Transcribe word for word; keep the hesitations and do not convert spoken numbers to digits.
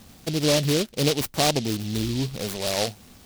around here, and it was probably new as well.